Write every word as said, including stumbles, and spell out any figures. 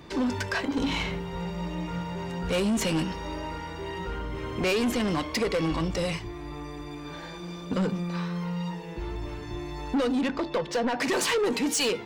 어떡하니? 내 인생은 내 인생은 어떻게 되는 건데? 넌 넌 잃을 것도 없잖아. 그냥 살면 되지.